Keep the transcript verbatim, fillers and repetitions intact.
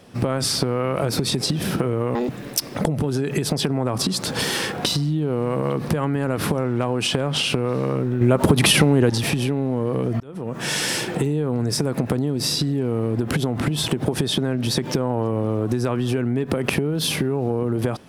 Espace euh, associatif euh, composé essentiellement d'artistes qui euh, permet à la fois la recherche, euh, la production et la diffusion euh, d'œuvres, et euh, on essaie d'accompagner aussi euh, de plus en plus les professionnels du secteur euh, des arts visuels, mais pas que, sur euh, le versant